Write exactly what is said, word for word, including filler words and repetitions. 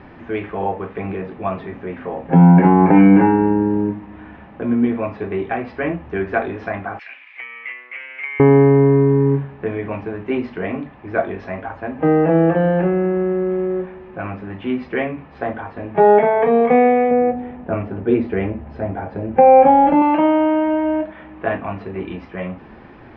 three, four with fingers one, two, three, four. Then we move on to the A string, do exactly the same pattern. Then move on to the D string, exactly the same pattern. Then onto the G string, same pattern. Then onto the B string, same pattern. Then onto the E string.